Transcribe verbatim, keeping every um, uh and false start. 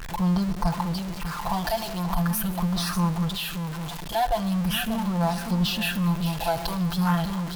kunda ebitaka konka nibinkanisa kubishuburira naaba nimbishuburira ebishushu nibinkwata omu byara.